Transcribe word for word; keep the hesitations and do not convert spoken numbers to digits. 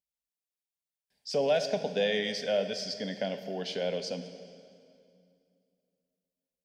So the last couple days, uh, this is going to kind of foreshadow some